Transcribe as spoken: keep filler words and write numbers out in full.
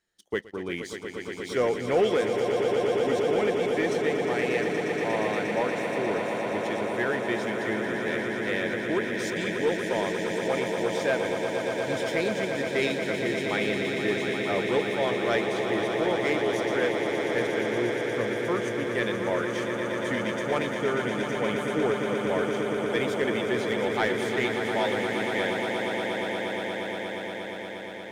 quick release. So Nolan was going to be visiting Miami on March fourth, which is a very busy Tuesday. And according to Steve Wiltfong from twenty-four seven, he's changing the date of his Miami visit. Uh, Wiltfong writes his Coral Gables trip has been moved from the first weekend in March to the twenty-third and the twenty-fourth of March. Then he's going to be visiting Ohio State the following weekend.